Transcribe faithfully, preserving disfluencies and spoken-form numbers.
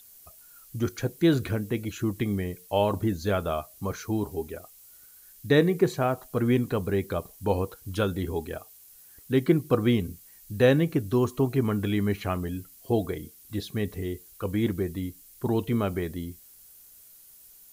جو چھتیس گھنٹے کی شوٹنگ میں اور بھی زیادہ مشہور ہو گیا۔ ڈینی کے ساتھ پروین کا بریک اپ بہت جلدی ہو گیا، لیکن پروین ڈینی کے دوستوں کی منڈلی میں شامل ہو گئی، جس میں تھے کبیر بیدی، پروتیما بیدی،